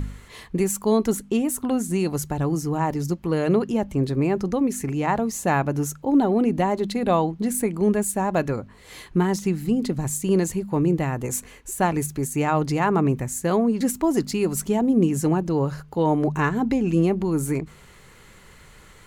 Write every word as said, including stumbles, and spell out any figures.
Descontos exclusivos para usuários do plano e atendimento domiciliar aos sábados ou na unidade Tirol, de segunda a sábado. Mais de vinte vacinas recomendadas, sala especial de amamentação e dispositivos que amenizam a dor, como a abelhinha Buse.